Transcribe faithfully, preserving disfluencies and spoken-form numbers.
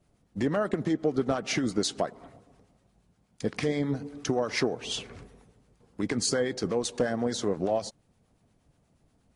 The American people did not choose this fight. It came to our shores. We can say to those families who have lost